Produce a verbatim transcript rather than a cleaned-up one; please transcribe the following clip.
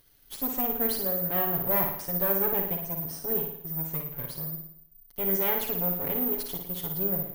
It's the same person as the man that walks and does other things in his sleep is the same person, and is answerable for any mischief he shall do in it.